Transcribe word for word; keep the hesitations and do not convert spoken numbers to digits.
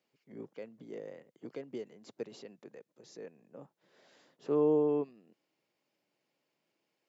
you can be a you can be an inspiration to that person, you know. So